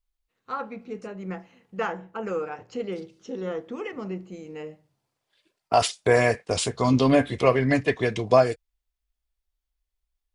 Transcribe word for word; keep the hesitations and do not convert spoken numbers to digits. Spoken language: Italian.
Abbi pietà di me. Dai, allora, ce le, ce le hai tu le monetine? Aspetta, secondo me qui probabilmente qui a Dubai